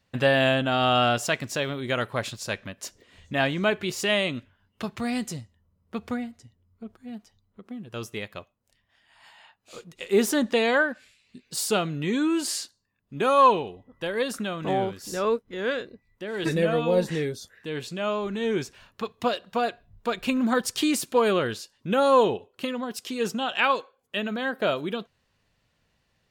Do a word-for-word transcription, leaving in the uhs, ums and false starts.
And then uh, second segment, we got our question segment. Now, you might be saying, but Brandon, but Brandon, but Brandon, but Brandon. That was the echo. Isn't there some news? No, there is no news. Oh, no good. There is there never no, was news. There's no news. But but but but Kingdom Hearts Key spoilers. No, Kingdom Hearts Key is not out in America. We don't